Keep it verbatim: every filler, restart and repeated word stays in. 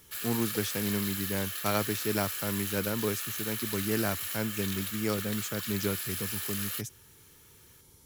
اون روز داشتن اینو میدیدن، فقط بهش یه لبخند میزدن، باعث میشدن که با یه لبخند زندگی یه آدمی شاید نجات پیدا بکنه.